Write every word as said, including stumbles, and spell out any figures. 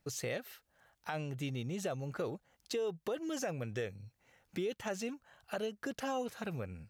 Chef, आं दिनैनि जामुंखौ जोबोद मोजां मोनदों। बेयो थाजिम आरो गोथावथारमोन।